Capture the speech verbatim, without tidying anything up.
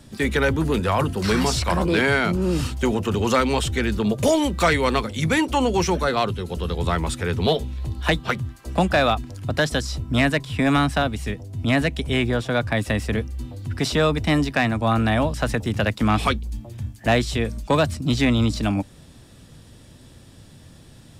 ていけない部分であると思いますからね。うん、ということでございますけれども、今回はなんかイベントのご紹介があるということでございますけれども、はい、はい、今回は私たち宮崎ヒューマンサービス宮崎営業所が開催する福祉用具展示会のご案内をさせていただきます。はい、来週ごがつにじゅうににちのも